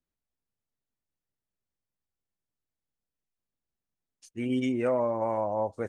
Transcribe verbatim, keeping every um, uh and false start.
Sì, io ho